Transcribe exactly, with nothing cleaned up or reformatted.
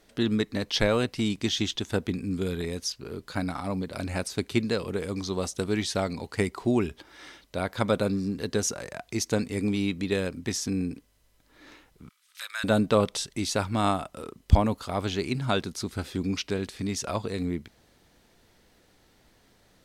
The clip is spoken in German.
mit einer Charity-Geschichte verbinden würde, jetzt, keine Ahnung, mit Ein Herz für Kinder oder irgend sowas, da würde ich sagen, okay, cool. Da kann man dann, das ist dann irgendwie wieder ein bisschen, wenn man dann dort, ich sag mal, pornografische Inhalte zur Verfügung stellt, finde ich es auch irgendwie